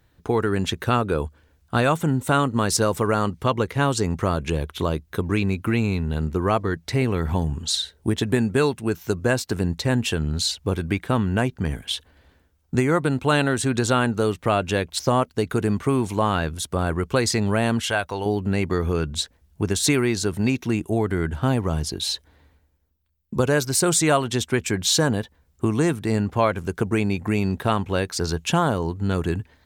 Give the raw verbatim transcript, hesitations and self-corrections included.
porter in Chicago, I often found myself around public housing projects like Cabrini Green and the Robert Taylor homes, which had been built with the best of intentions but had become nightmares. The urban planners who designed those projects thought they could improve lives by replacing ramshackle old neighborhoods with a series of neatly ordered high-rises. But as the sociologist Richard Sennett, who lived in part of the Cabrini Green complex as a child, noted,